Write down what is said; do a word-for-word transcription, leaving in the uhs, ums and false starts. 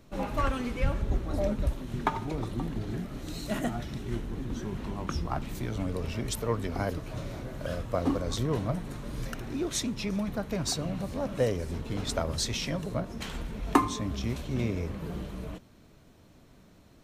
O fórum lhe deu? Boas-vindas, né? Acho que o professor Klaus Schwab fez um elogio extraordinário é, para o Brasil, né? E eu senti muita atenção da plateia, de quem estava assistindo, né? Eu senti que